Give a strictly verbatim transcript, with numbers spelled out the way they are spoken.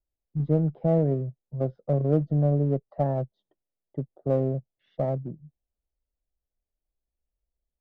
Jim Carrey was originally attached to play Shaggy.